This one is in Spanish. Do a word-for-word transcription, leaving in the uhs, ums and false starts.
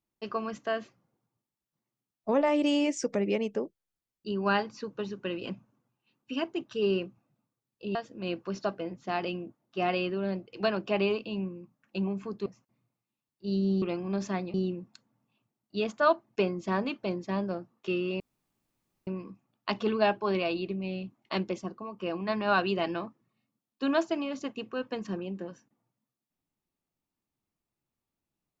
Eh, ¿Cómo estás? Hola Iris, súper bien, ¿y tú? Igual, súper, súper bien. Fíjate que eh, me he puesto a pensar en qué haré durante, bueno, qué haré en, en un futuro y en unos años. Y, y he estado pensando y pensando que a qué lugar podría irme a empezar como que una nueva vida, ¿no? ¿Tú no has tenido este tipo de pensamientos?